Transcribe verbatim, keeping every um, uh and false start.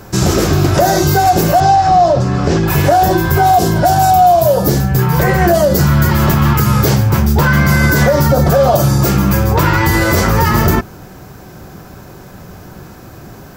Take the pill! Take the pill! Eat it! Take the pill!